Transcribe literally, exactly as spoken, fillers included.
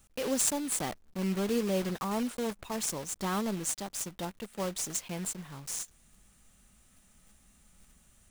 It was sunset when Bertie laid an armful of parcels down on the steps of Doctor Forbes's handsome house.